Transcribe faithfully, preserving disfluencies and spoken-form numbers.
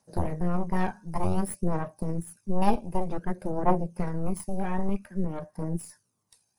belga Dries Mertens né del giocatore di tennis Yannick Mertens.